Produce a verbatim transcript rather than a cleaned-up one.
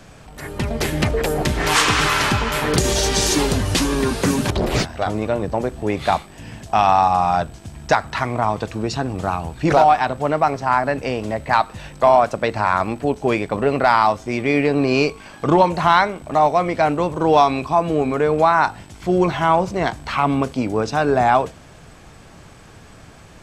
ครั้งนี้ก็เดี๋ยวต้องไปคุยกับจากทางเราจากทูวิชั่นของเราพี่บอยอัธพล ณ บางช้างนั่นเองนะครับก็จะไปถามพูดคุยเกี่ยวกับเรื่องราวซีรีส์เรื่องนี้รวมทั้งเราก็มีการรวบรวมข้อมูลมาด้วยว่า Full House เนี่ยทำมากี่เวอร์ชันแล้ว